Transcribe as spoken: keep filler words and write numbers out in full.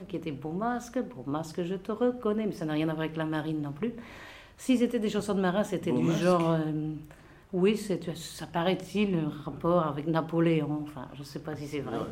qui étaient Beau masque, Beau masque, je te reconnais, mais ça n'a rien à voir avec la marine non plus. Si c'était des chansons de marins, c'était du masque. genre... Euh, oui, ça paraît-il, un rapport avec Napoléon, enfin, je ne sais pas si c'est vrai.